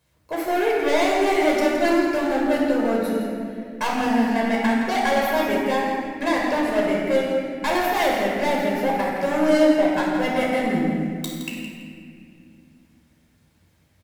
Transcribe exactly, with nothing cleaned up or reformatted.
Koforidua nye ʋedzeƒe ŋutɔme ƒe dɔwɔdu. Ame xexlẽme akpe alafa ɖeka blaatɔ̃ vɔ ɖeke alafa eve blaeve vɔ atɔ̃woe xɔ aƒe ɖe eme.